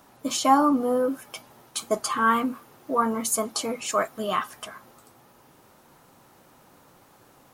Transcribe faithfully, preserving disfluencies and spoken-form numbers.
The show moved to the Time Warner Center shortly after.